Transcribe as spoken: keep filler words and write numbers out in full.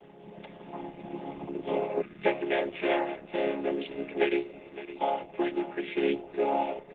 Second and Chair and Members of the Committee, uh, greatly appreciate uh,